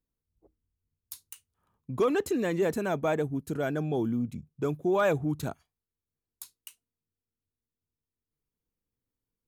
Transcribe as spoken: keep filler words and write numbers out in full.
Gwamnatin Najeriya tana ba da hutun ranar Mauludi don kowa ya huta.